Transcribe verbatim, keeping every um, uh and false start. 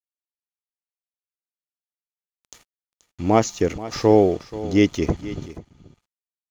мастер шоу дети